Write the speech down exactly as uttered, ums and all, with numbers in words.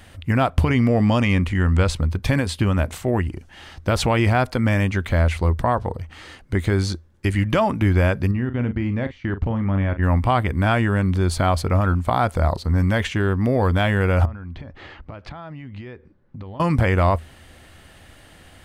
You're not putting more money into your investment. The tenant's doing that for you. That's why you have to manage your cash flow properly. Because if you don't do that, then you're going to be next year pulling money out of your own pocket. Now you're into this house at one hundred five thousand dollars. Then next year more. Now you're at one hundred ten thousand dollars. By the time you get the loan paid off,